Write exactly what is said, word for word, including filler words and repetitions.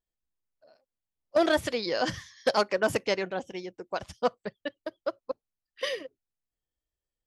Un rastrillo, aunque no sé qué haría un rastrillo en tu cuarto.